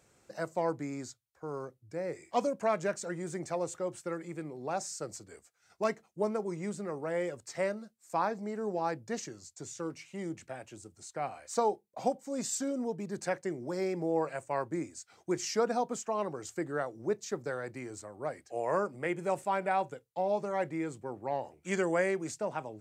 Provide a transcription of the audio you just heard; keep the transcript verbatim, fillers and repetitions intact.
F R Bs per day. Other projects are using telescopes that are even less sensitive, like one that will use an array of ten five-meter wide dishes to search huge patches of the sky. So hopefully soon we'll be detecting way more F R Bs, which should help astronomers figure out which of their ideas are right. Or maybe they'll find out that all their ideas were wrong. Either way, we still have a